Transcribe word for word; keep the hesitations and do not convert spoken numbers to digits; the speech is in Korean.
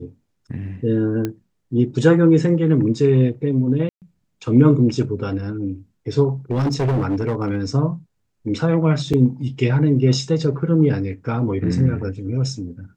네. 예, 이 부작용이 생기는 문제 때문에 전면 금지보다는 계속 보완책을 만들어가면서 좀 사용할 수 있- 있게 하는 게 시대적 흐름이 아닐까 뭐 이런 음. 생각을 좀 해봤습니다.